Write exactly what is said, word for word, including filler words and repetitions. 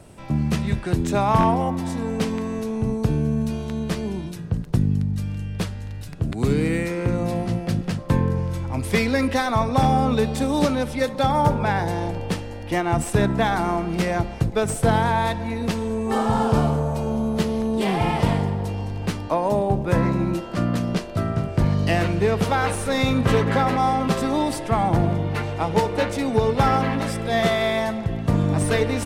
you could talk to. Well, I'm feeling kind of lonely too, and if you don't mind, can I sit down here beside you? Oh, yeah. Oh, babe. And if I seem to come on too strong, I hope that you will understand. I say these